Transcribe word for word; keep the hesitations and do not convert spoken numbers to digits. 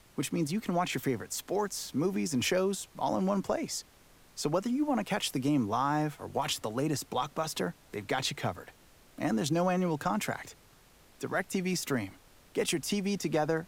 which means you can watch your favorite sports, movies, and shows all in one place. So whether you want to catch the game live or watch the latest blockbuster, they've got you covered. And there's no annual contract. DirecTV Stream. Get your T V together